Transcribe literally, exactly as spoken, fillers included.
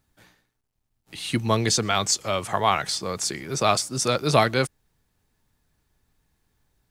humongous amounts of harmonics. So let's see this last this uh, this octave.